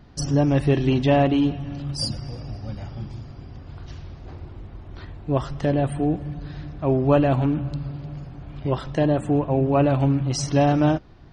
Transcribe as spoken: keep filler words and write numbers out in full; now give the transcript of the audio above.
أسلم في الرجال واختلفوا أولهم واختلفوا أولهم إسلاما